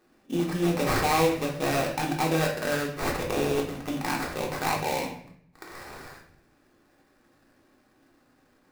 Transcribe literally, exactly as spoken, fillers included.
include the cells with it and other herbs to aid in astral travel.